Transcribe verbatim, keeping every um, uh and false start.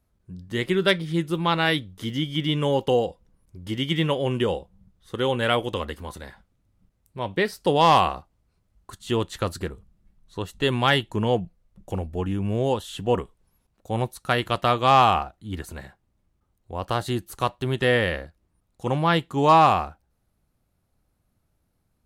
できるだけ歪まないギリギリの音、ギリギリの音量、それを狙うことができますね。まあベストは、口を近づける。そしてマイクのこのボリュームを絞る。この使い方がいいですね。私使ってみて、このマイクは、